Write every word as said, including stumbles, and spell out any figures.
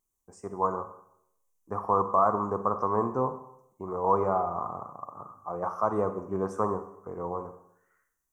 Decir, bueno, dejo de pagar un departamento y me voy a, a viajar y a cumplir el sueño. Pero bueno,